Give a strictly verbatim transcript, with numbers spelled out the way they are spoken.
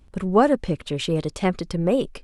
But what a picture she had attempted to make!